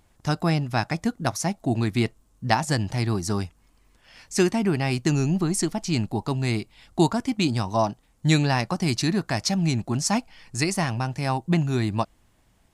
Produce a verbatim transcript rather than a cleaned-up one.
thói quen và cách thức đọc sách của người Việt đã dần thay đổi rồi. Sự thay đổi này tương ứng với sự phát triển của công nghệ, của các thiết bị nhỏ gọn, nhưng lại có thể chứa được cả trăm nghìn cuốn sách dễ dàng mang theo bên người mọi